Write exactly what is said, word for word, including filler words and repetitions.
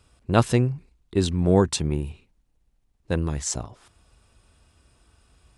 Nothing is more to me than myself.